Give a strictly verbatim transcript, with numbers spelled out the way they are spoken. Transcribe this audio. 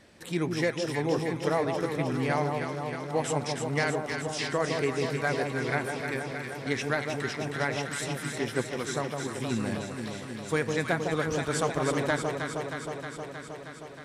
adquirir objetos de valor cultural e patrimonial que possam testemunhar o percurso histórico e a identidade etnográfica e as práticas culturais específicas da população corvina. Foi apresentado pela representação parlamentar.